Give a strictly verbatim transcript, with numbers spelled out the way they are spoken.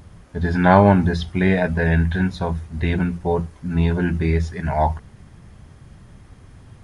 It is now on display at the entrance of Devonport Naval Base in Auckland.